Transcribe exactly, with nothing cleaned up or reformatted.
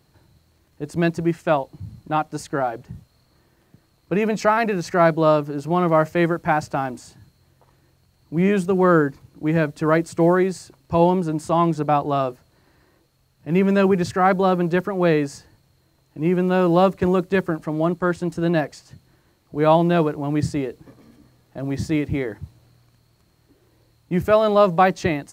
It's meant to be felt, not described. But even trying to describe love is one of our favorite pastimes. We use the word. We have to write stories, poems, and songs about love. And even though we describe love in different ways, and even though love can look different from one person to the next, we all know it when we see it, and we see it here. You fell in love by chance.